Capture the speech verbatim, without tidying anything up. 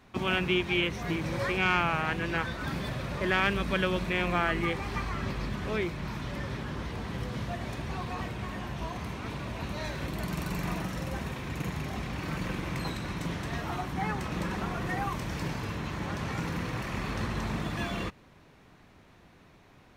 po ng D P S D kasi nga ano na, kailangan mapalawag na yung kalye. Uy,